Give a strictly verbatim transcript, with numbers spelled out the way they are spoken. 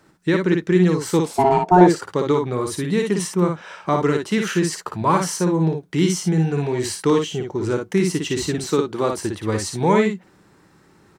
я предпринял собственный поиск подобного свидетельства, обратившись к массовому письменному источнику за тысяча семьсот двадцать восьмой